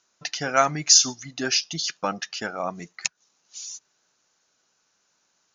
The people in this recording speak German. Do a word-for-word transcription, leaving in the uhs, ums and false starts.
Keramik sowie der Stichbandkeramik.